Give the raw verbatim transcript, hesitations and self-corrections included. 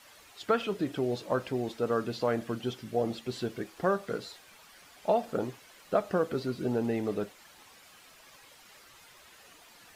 Specialty tools are tools that are designed for just one specific purpose. Often, that purpose is in the name of the